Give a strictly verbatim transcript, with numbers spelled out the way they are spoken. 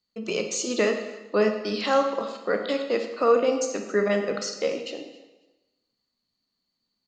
be exceeded with the help of protective coatings to prevent oxidation.